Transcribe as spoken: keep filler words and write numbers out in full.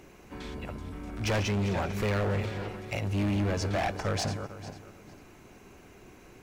you know, judging you unfairly and view you as a bad person.